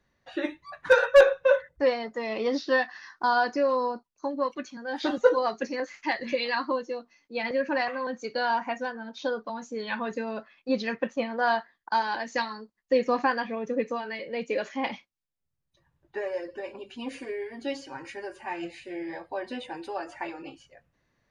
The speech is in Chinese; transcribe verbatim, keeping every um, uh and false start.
对对，也是呃，就通过不停的试错、不停的踩雷，然后就研究出来那么几个还算能吃的东西，然后就一直不停的呃，想自己做饭的时候就会做那那几个菜。对对，你平时最喜欢吃的菜是，或者最喜欢做的菜有哪些？